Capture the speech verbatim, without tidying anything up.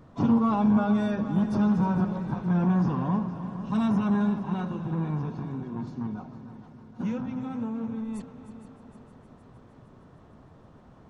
칠호가 안방에 이천사 점 판매하면서 하나 사면 하나 더 드리는 행사 진행되고 있습니다. 기업인과 농업인이